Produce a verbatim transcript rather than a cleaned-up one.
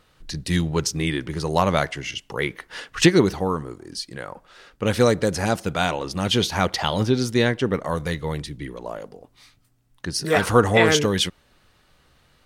to do what's needed, because a lot of actors just break, particularly with horror movies, you know. But I feel like that's half the battle, is not just how talented is the actor, but are they going to be reliable? Because yeah, I've heard horror stories from